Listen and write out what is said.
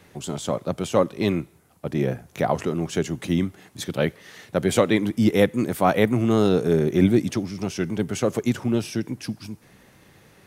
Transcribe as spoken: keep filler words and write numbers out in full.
nogensinde har solgt. Der blev solgt en, og det er, kan afsløre nu, Sergio Kim, vi skal drikke. Der blev solgt en i atten, fra atten elleve i to tusind og sytten. Den blev solgt for et hundrede og sytten tusind